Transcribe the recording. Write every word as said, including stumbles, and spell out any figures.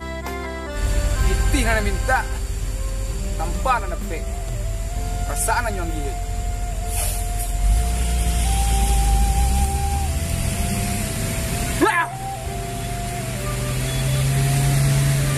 Iti nga na minta. Tampa na nape. Kasaan nyo ang gihit.